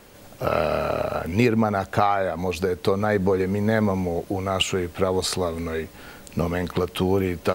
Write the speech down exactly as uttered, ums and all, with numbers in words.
Nirmana Kaja, možda je to najbolje. Mi nemamo u našoj pravoslavnoj nomenklaturi